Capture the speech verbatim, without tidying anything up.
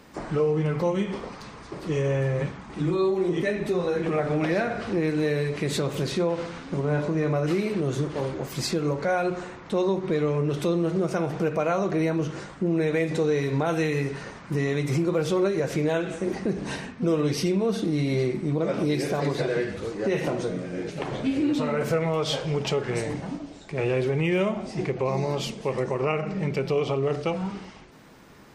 Luego vino el COVID. Eh, y luego un intento de, con la comunidad eh, de, que se ofreció, la Comunidad Judía de Madrid, nos ofreció el local, todo, pero nosotros no, no estamos preparados, queríamos un evento de más de, de veinticinco personas y al final no lo hicimos y, y bueno, y estamos aquí. Ya estamos aquí. Os agradecemos mucho que, que hayáis venido y que podamos pues, recordar entre todos, Alberto,